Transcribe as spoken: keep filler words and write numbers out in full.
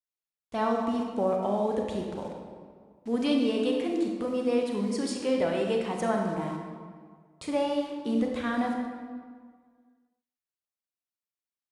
That'll be for all the people. 모든 이에게 큰 기쁨이 될 좋은 소식을 너희에게 가져옵니다. Today in the town of